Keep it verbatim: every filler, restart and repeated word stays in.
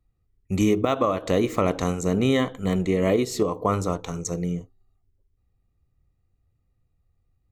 Ndiye baba wa taifa la Tanzania na ndiye rais wa kwanza wa Tanzania.